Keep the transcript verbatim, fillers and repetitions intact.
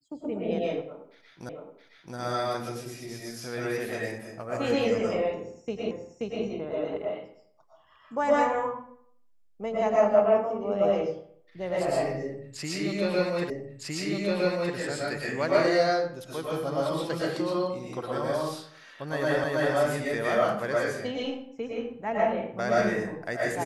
sufrimiento. No, no, entonces sí, sí, se ve diferente. A ver, sí, sí, sí, sí, sí, sí, se ve diferente. Bueno, me encanta hablar contigo de eso, de verdad. Sí, no, todo es muy, sí, no, todo es muy interesante. Igual ya después nos mandamos un mensajito y coordinamos una llamada al día siguiente, ¿va? ¿Te parece? Sí, sí, dale. Vale, ahí te